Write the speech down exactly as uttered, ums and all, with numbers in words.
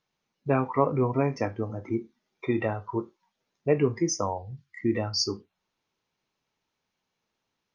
ดาวเคราะห์ดวงแรกจากดวงอาทิตย์คือดาวพุธและดวงที่สองคือดาวศุกร์